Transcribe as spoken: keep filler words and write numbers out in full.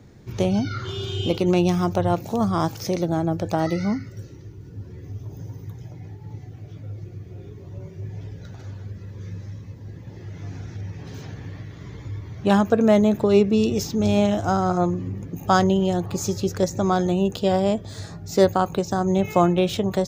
हैं, लेकिन मैं यहाँ पर आपको हाथ से लगाना बता रही हूँ। यहाँ पर मैंने कोई भी इसमें आ, पानी या किसी चीज़ का इस्तेमाल नहीं किया है, सिर्फ आपके सामने फाउंडेशन का